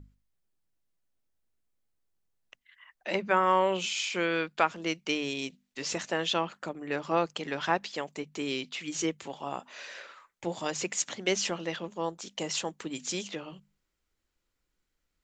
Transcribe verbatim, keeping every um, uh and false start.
Et ben, je parlais des de certains genres comme le rock et le rap qui ont été utilisés pour, heu, pour, heu, s'exprimer sur les revendications politiques,